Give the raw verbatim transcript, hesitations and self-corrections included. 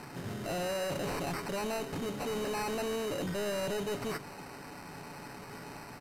አስትሮኖት ምናምን በሮቦቲክስ